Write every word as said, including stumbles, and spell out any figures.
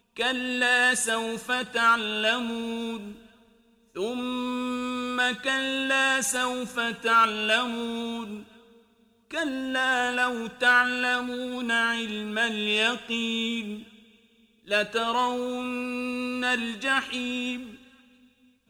كلا سوف تعلمون ثم كلا سوف تعلمون كلا لو تعلمون علم اليقين لترون الجحيم